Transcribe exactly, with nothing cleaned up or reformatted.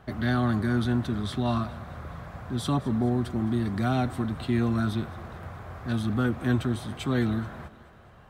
back down and goes into the slot. This upper board is going to be a guide for the keel as it as the boat enters the trailer.